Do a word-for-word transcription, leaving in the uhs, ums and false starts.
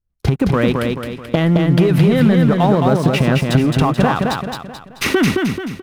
take a break, take a break and, and give him and all of us a chance to talk it out.